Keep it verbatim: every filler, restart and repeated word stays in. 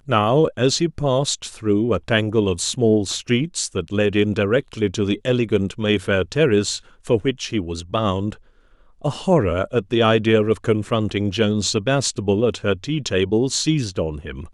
Now, as he passed through a tangle of small streets that led indirectly to the elegant Mayfair terrace for which he was bound, a horror at the idea of confronting Joan Sebastable at her tea-table seized on him.